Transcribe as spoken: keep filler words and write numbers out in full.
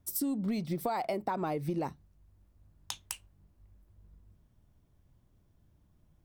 two bridge before I enter my villa.